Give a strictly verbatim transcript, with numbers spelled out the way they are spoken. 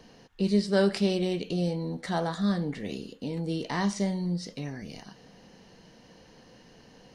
It is located in Kalahandri in the Athens area.